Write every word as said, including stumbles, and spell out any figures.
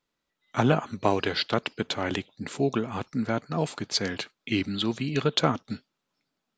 Alle am Bau der Stadt beteiligten Vogelarten werden aufgezählt, ebenso wie ihre Taten.